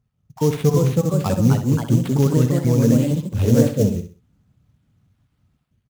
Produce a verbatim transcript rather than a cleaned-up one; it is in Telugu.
కూర్చో అన్ని గుర్తుంచుకోలేకపోయిందని భయమేస్తుంది.